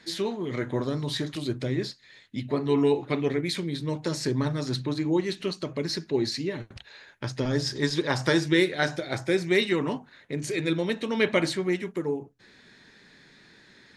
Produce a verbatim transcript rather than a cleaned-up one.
Eso, recordando ciertos detalles, y cuando, lo, cuando reviso mis notas semanas después, digo, oye, esto hasta parece poesía, hasta es, es, hasta es, be, hasta, hasta es bello, ¿no? En, en el momento no me pareció bello, pero